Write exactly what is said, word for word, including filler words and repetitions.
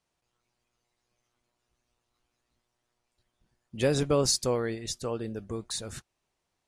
Jezebel's story is told in the books of